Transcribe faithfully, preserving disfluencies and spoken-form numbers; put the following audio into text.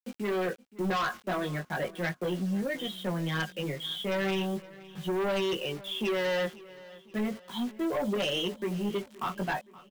if you're not selling your product directly, you're just showing up and you're sharing joy and cheer. But it's also a way for you to talk about